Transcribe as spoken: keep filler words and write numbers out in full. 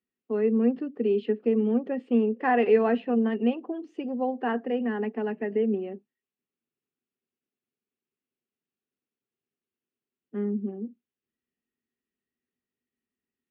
Foi muito triste, eu fiquei muito assim, cara, eu acho que eu na nem consigo voltar a treinar naquela academia. Uhum.